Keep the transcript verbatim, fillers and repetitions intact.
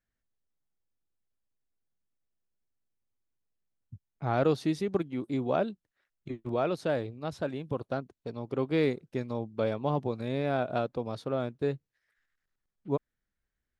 Claro, sí, sí, porque i- igual, igual, o sea, es una salida importante, que no creo que, que nos vayamos a poner a, a tomar solamente.